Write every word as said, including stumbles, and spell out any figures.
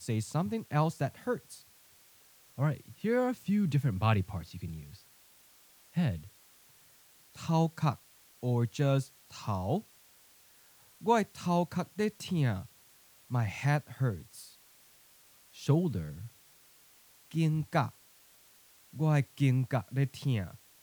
say something else that hurts. Alright, here are a few different body parts you can use. Head,头壳, or just 頭. 我的頭殼在痛, my head hurts. Shoulder, 肩胛, 我的肩胛在痛,